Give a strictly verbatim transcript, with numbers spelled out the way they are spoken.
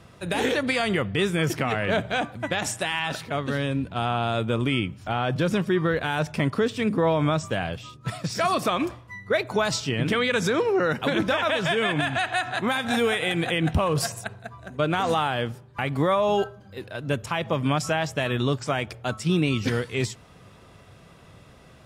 That should be on your business card. Best stash covering uh, the league. Uh, Justin Freeberg asks, can Christian grow a mustache? Go some. Great question. Can we get a Zoom? Or? Uh, we don't have a Zoom. We might have to do it in, in post, but not live. I grow the type of mustache that it looks like a teenager is